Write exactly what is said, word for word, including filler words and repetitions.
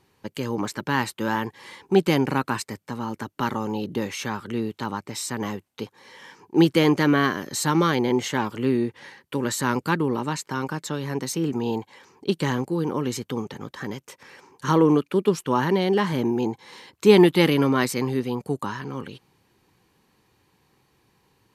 kehumasta päästyään, miten rakastettavalta paroni de Charlie tavatessa näytti. Miten tämä samainen Charlie tullessaan kadulla vastaan katsoi häntä silmiin, ikään kuin olisi tuntenut hänet, halunnut tutustua häneen lähemmin, tiennyt erinomaisen hyvin, kuka hän oli.